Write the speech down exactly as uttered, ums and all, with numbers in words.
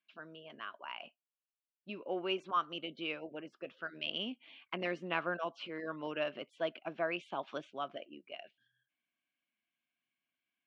for me in that way. You always want me to do what is good for me, and there's never an ulterior motive. It's like a very selfless love that you give.